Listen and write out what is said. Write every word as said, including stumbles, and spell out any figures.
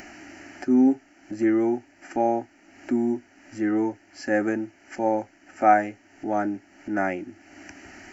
two zero four two zero seven four five one nine